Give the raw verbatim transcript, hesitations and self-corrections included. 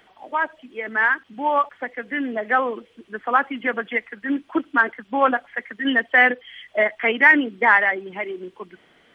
وڵاتی ئێمە بۆ قسەکردن لەگەڵ دەسەڵاتی جێبەجێکردن کورتمان کرد بۆ لە قسەکردن لەسەر قەیرانی دارایی هەرێمی کوردستان